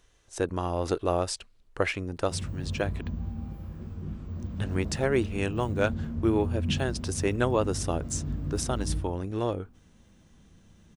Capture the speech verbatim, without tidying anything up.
said Miles at last, brushing the dust from his jacket. "And we tarry here longer, we will have chance to see no other sights. The sun is falling low."